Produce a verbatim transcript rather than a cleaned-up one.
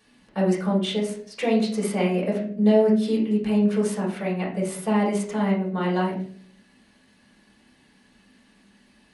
I was conscious, strange to say, of no acutely painful suffering at this saddest time of my life.